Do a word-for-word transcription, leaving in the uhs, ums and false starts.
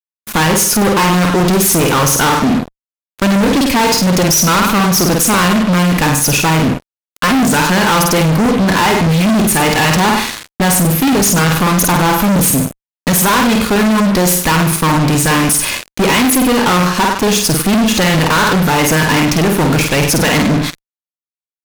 falls zu einer Odyssee ausarten. Von der Möglichkeit, mit dem Smartphone zu bezahlen, mal ganz zu schweigen. Eine Sache aus dem guten alten Handy-Zeitalter lassen viele Smartphones aber vermissen. Es war die Krönung des Dumbphone-Designs, die einzige auch haptisch zufriedenstellende Art und Weise, ein Telefongespräch zu beenden.